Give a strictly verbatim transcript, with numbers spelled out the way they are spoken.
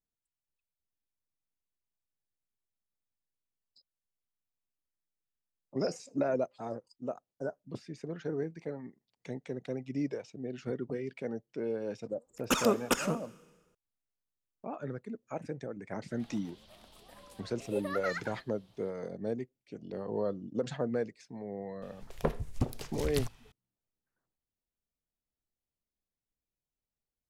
بس لا لا لا لا بصي، سمير وشهير وبهير دي كان كان كان كانت جديده. سمير وشهير وبهير كانت آه، سبع السبعينات. اه اه انا بتكلم، عارفه انت، اقول لك، عارفه انت المسلسل ال- بتاع احمد آه، مالك، اللي هو لا مش احمد مالك، اسمه آه، اسمه ايه؟